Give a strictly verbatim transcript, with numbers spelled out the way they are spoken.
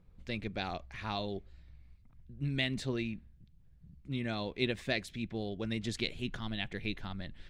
think about how mentally, you know, it affects people when they just get hate comment after hate comment.